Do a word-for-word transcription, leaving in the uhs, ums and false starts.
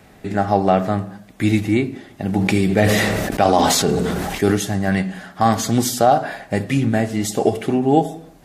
edilən hallardan biridir. Yəni, bu qeybət bəlası. Görürsən, yəni, hansımızsa bir məclisdə otururuq,